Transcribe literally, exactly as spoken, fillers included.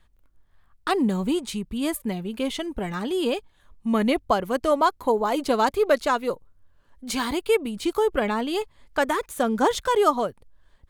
આ નવી જી P S navigation પ્રણાલીએ મને પર્વતોમાં ખોવાઈ જવાથી બચાવ્યો, જ્યારે કે બીજી કોઈ પ્રણાલીએ કદાચ સંઘર્ષ કર્યો હોત.